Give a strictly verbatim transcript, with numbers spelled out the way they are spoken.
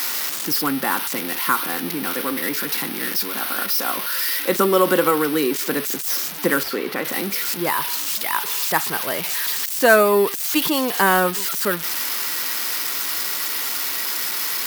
this one bad thing that happened. You know, they were married for ten years or whatever. So it's a little bit of a relief, but it's, it's bittersweet, I think. Yeah, yeah, definitely. So speaking of sort of